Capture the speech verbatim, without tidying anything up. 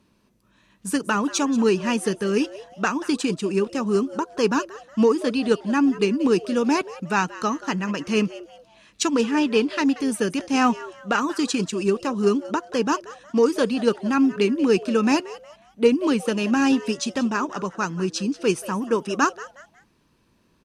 Dự báo trong mười hai giờ tới, bão di chuyển chủ yếu theo hướng Bắc Tây Bắc, mỗi giờ đi được năm đến mười ki lô mét và có khả năng mạnh thêm. Trong mười hai đến hai mươi tư giờ tiếp theo, bão di chuyển chủ yếu theo hướng Bắc Tây Bắc, mỗi giờ đi được năm đến mười ki lô mét. Đến mười giờ ngày mai, vị trí tâm bão ở vào khoảng mười chín phẩy sáu độ Vĩ Bắc,